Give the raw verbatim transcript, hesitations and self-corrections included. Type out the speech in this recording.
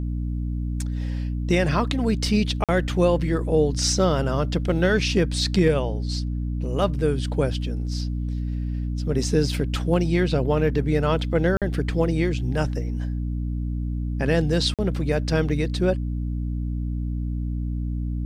Dan, how can we teach our twelve-year-old son entrepreneurship skills? Love those questions. Somebody says, for twenty years, I wanted to be an entrepreneur, and for twenty years, nothing. And then this one, if we got time to get to it.